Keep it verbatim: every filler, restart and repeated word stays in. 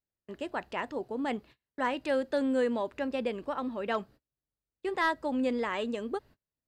kế hoạch trả thù của mình, loại trừ từng người một trong gia đình của ông hội đồng. Chúng ta cùng nhìn lại những bức